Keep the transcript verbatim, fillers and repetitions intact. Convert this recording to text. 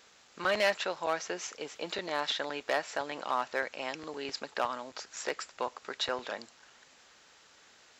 My Natural Horses is internationally best-selling author Anne Louise MacDonald's sixth book for children.